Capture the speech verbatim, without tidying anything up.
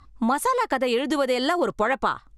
மசாலா கதை எழுதுவதெல்லாம் ஒரு பொழப்பா?